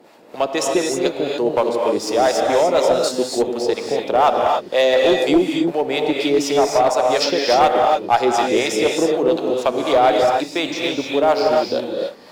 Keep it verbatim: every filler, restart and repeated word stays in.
Uma testemunha contou para os policiais que horas antes do corpo ser encontrado, é, ouviu o momento em que esse rapaz havia chegado à residência procurando por familiares e pedindo por ajuda.